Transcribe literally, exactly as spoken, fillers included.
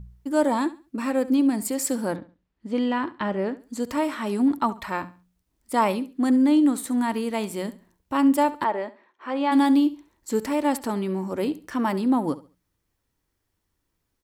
चन्डीगढ़आ भारतनि मोनसे सोहोर, जिल्ला आरो जुथाइ हायुं आवथा, जाय मोननै नसुङारि रायजो पान्जाब आरो हारियाणानि जुथाइ राजथावनि महरै खामानि मावो।